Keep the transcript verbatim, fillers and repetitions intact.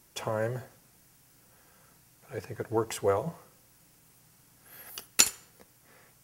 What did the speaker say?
time, but I think it works well.